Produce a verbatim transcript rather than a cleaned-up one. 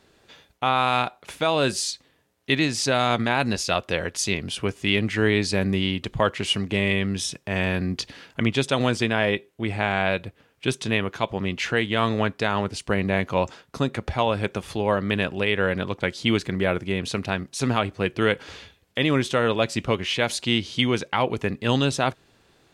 Uh, fellas, it is uh, madness out there, it seems, with the injuries and the departures from games. And, I mean, just on Wednesday night, we had, just to name a couple, I mean, Trae Young went down with a sprained ankle. Clint Capella hit the floor a minute later, and it looked like he was going to be out of the game. Sometime, somehow he played through it. Anyone who started Alexei Pokusevski, he was out with an illness after